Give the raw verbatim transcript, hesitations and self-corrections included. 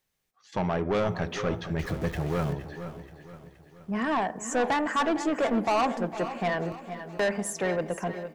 For my work, I try to make a better world. Yeah, so then how did you get involved with Japan, your history with the country?